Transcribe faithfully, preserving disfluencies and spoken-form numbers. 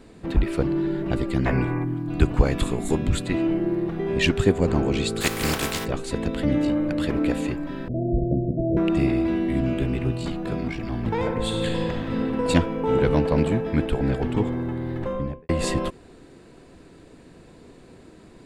téléphone avec un ami, de quoi être reboosté. Et je prévois d'enregistrer une de guitare cet après-midi, après le café. Des une de mélodie comme je n'en ai pas le son. Tiens, vous l'avez entendu, me tourner autour. Une abeille s'est